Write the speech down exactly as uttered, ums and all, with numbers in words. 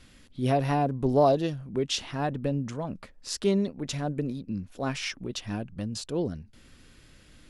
He had had blood which had been drunk, skin which had been eaten, flesh which had been stolen.